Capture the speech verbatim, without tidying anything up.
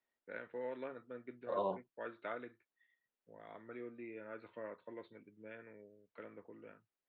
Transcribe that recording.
فاهم؟ فهو والله ندمان جدًا اه. وعايز يتعالج، وعمّال يقول لي أنا عايز أخ أتخلّص من الإدمان والكلام ده كلّه يعني.